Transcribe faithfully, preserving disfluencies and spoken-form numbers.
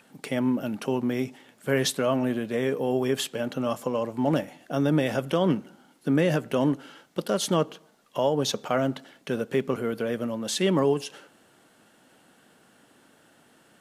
came and told me very strongly today, oh, we've spent an awful lot of money. And they may have done. They may have done, but that's not always apparent to the people who are driving on the same roads